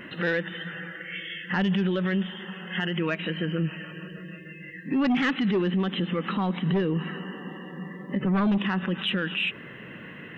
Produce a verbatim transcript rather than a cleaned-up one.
spirits, how to do deliverance, how to do exorcism. We wouldn't have to do as much as we're called to do at the Roman Catholic Church.